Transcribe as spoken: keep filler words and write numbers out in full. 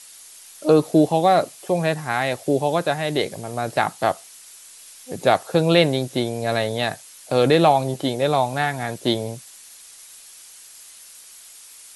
เออ ครูเขาก็ ช่วงท้าย ๆ อะ ครูเขาก็จะให้เด็กอะมันมาจับแบบ จับเครื่องเล่นจริง ๆ อะไรเงี้ย เออ ได้ลองจริง ๆ ได้ลองหน้างานจริง